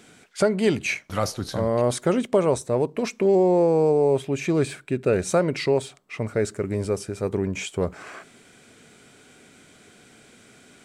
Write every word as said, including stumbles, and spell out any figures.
Александр Гельевич, здравствуйте. А, скажите, пожалуйста, а вот то, что случилось в Китае, саммит ШОС, Шанхайской организации сотрудничества,